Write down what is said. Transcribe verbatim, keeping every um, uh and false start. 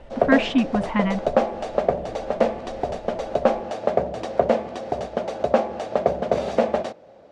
The first sheep was headed.